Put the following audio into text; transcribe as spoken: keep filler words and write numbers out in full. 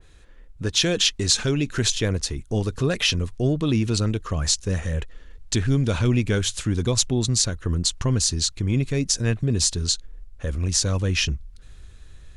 The Church is holy Christianity, or the collection of all believers under Christ their head, to whom the Holy Ghost through the Gospels and Sacraments promises, communicates and administers heavenly salvation.